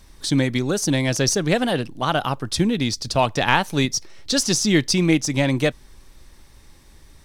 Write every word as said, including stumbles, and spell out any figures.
who may be listening, as I said, we haven't had a lot of opportunities to talk to athletes just to see your teammates again and get